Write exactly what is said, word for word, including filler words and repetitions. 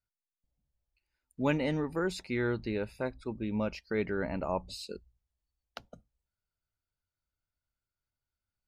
When in reverse gear, the effect will be much greater and opposite.